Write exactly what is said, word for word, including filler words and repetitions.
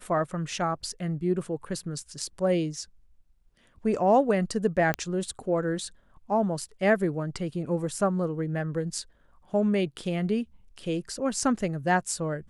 far from shops and beautiful Christmas displays. We all went to the bachelors' quarters, almost everyone taking over some little remembrance, homemade candy, cakes, or something of that sort.